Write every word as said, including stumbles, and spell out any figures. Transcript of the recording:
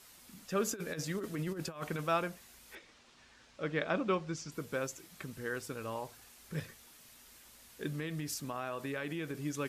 Tosin, as you were, when you were talking about him, okay, I don't know if this is the best comparison at all, but it made me smile. The idea that he's like